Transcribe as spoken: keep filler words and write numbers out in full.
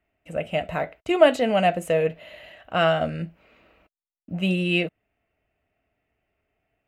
because I can't pack too much in one episode. Um, the